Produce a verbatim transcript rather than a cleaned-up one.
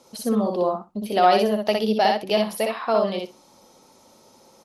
نفس الموضوع، أنتِ لو عايزة تتجهي بقى اتجاه صحة ون